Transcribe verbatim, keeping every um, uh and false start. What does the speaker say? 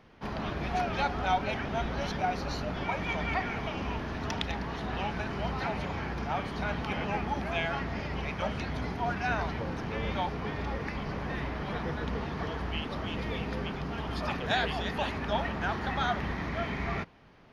Now, remember this, guys, is set away from you. It's going to take just a little bit more time. Now it's time to give a little move there. Okay, don't get too far down. There you go. Speed, speed, speed, speed. Stick it. That's it. Go. Now come out of it.